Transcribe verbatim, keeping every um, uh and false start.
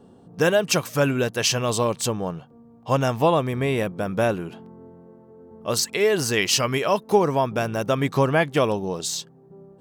De nem csak felületesen az arcomon, hanem valami mélyebben belül. Az érzés, ami akkor van benned, amikor meggyalogolsz.